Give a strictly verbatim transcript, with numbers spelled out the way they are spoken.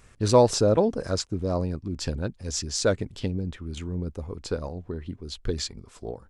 "Is all settled?" asked the valiant lieutenant as his second came into his room at the hotel, where he was pacing the floor.